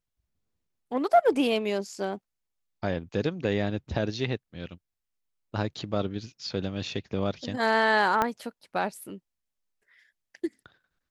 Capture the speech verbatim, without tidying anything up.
Onu da mı diyemiyorsun? Hayır derim de yani tercih etmiyorum. Daha kibar bir söyleme şekli varken. Ha, ay çok kibarsın.